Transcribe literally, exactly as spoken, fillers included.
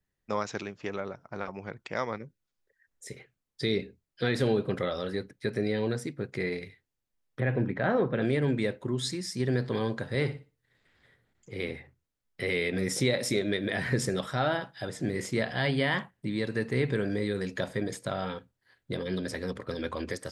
no va a serle infiel a la, a la mujer que ama, ¿no? Sí, sí. No, y son muy controladores. Yo, yo tenía una así, pues que era complicado. Para mí era un vía crucis irme a tomar un café. Eh, eh, me decía, sí, me, me- se enojaba, a veces me decía, ah, ya, diviértete, pero en medio del café me estaba llamando, me sacando porque no me contestas.